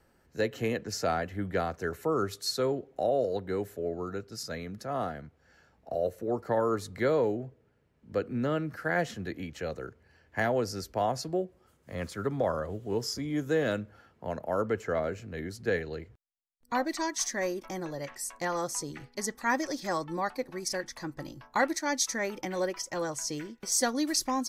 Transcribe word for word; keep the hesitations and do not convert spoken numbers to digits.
They can't decide who got there first, so all go forward at the same time. All four cars go, but none crash into each other. How is this possible? Answer tomorrow. We'll see you then on Arbitrage News Daily. Arbitrage Trade Analytics, L L C, is a privately held market research company. Arbitrage Trade Analytics, L L C, is solely responsible